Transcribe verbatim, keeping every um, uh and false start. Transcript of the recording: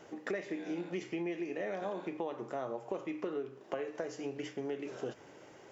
clash with English Premier League then how people want to come of course people will prioritise English Premier League first